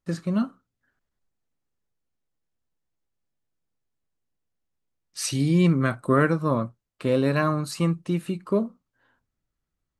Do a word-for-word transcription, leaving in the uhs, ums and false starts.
¿Es que no? Sí, me acuerdo que él era un científico